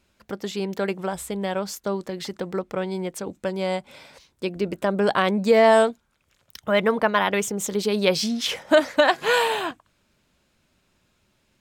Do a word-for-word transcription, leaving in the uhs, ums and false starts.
protože jim tolik vlasy nerostou, takže to bylo pro ně něco úplně, jak kdyby tam byl anděl. O jednom kamarádovi si mysleli, že je Ježíš.